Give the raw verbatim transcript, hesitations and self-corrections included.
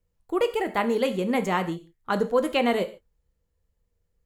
குடிக்கிற தண்ணில என்ன ஜாதி? அது பொது கிணறு.